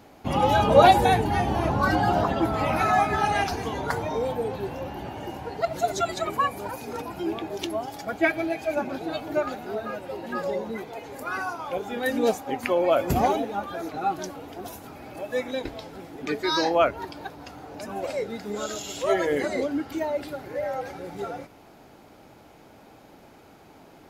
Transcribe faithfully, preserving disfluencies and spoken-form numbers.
बच्चा को लेकर It's over. This is over.